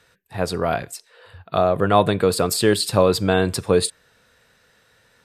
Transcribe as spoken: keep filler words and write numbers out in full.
has arrived. Uh, Renaud then goes downstairs to tell his men to place